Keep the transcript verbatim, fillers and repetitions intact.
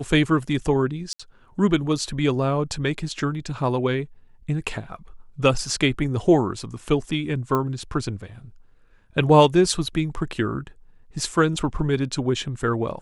favor of the authorities, Reuben was to be allowed to make his journey to Holloway in a cab, thus escaping the horrors of the filthy and verminous prison van. And while this was being procured, his friends were permitted to wish him farewell.